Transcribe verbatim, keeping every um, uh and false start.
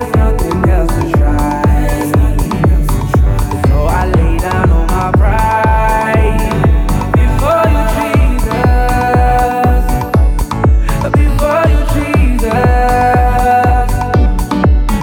nothing else to try. So I lay down on my pride before you, Jesus. Before you, Jesus.